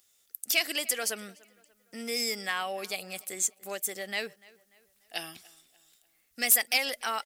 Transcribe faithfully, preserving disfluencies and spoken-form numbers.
Kanske lite då som Nina och gänget i vår tid nu. Ja. Men sen, ja,